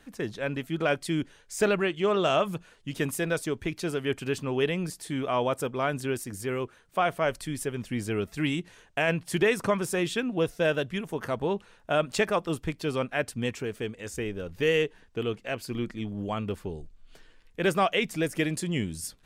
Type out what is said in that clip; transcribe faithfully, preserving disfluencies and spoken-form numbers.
And if you'd like to celebrate your love, you can send us your pictures of your traditional weddings to our WhatsApp line zero six zero, five five two, seven three zero three. And today's conversation with uh, that beautiful couple, um, check out those pictures on at Metro F M S A. They're there. They look absolutely wonderful. It is now eight. Let's get into news.